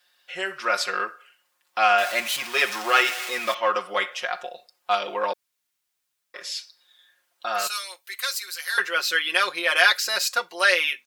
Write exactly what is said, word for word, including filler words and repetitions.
hairdresser, uh, and he lived right in the heart of Whitechapel, uh, where all the place. Uh, so, because he was a hairdresser, you know he had access to blades.